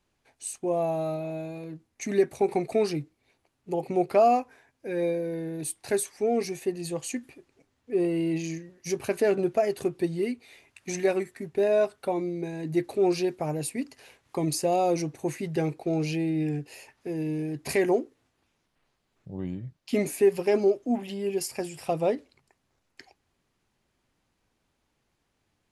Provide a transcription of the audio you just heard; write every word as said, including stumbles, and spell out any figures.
soit tu les prends comme congé. Donc mon cas, euh, très souvent je fais des heures sup et je, je préfère ne pas être payé. Je les récupère comme euh, des congés par la suite. Comme ça, je profite d'un congé euh, euh, très long Oui. qui me fait vraiment oublier le stress du travail.